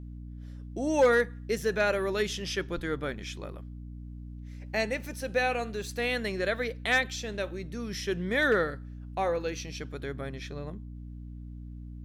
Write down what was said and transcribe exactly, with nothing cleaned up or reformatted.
or is it about a relationship with the Ribbono Shel Olam? And if it's about understanding that every action that we do should mirror our relationship with the Ribbono Shel Olam,